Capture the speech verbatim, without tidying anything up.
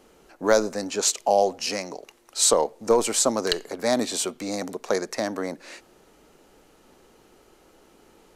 rather than just all jingle. So those are some of the advantages of being able to play the tambourine